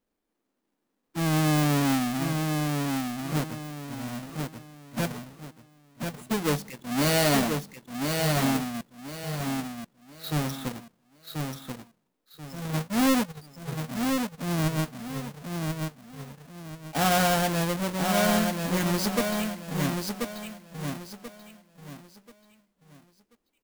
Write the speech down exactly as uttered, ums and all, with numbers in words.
うーん、なんか、なんか、なんかそうですけどね、そうですけどね、そうそう、そうそう、そうああ、なるほどね。ね、難しい。ね、難しい。ね、難しい。